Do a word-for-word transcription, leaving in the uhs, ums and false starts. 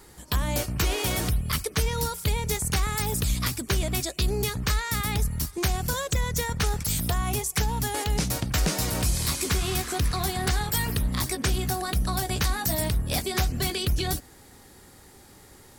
I admit I could be a wolf in disguise. I could be an angel in your eyes. Never judge a book by its cover. I could be a crook or your lover. I could be the one or the other. If you look beneath you.